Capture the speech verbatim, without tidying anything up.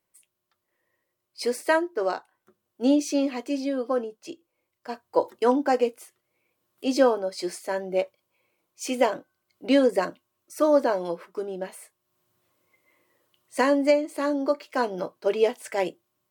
出産とは、妊娠はちじゅうごにち、よんかげつ以上の出産で、死産、流産、早産を含みます。産前産後期間の取り扱い、